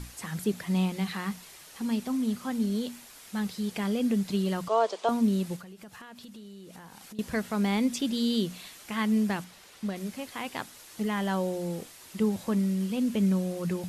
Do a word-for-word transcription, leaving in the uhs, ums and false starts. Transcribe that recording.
สามสิบคะแนนนะคะทำไมต้องมีข้อนี้บางทีการเล่นดนตรีเราก็จะต้องมีบุคลิกภาพที่ดีมี performance ที่ดีการแบบเหมือนคล้ายๆกับเวลาเราดูคนเล่นเปียโนดู